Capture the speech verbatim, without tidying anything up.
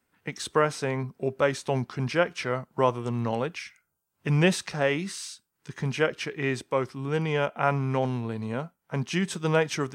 expressing or based on conjecture rather than knowledge. In this case, the conjecture is both linear and non-linear, and due to the nature of